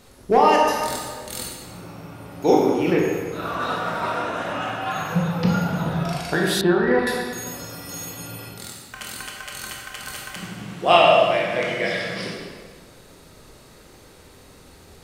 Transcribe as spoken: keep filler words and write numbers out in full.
What? Oh, really? Are you serious? Wow, man, thank you guys.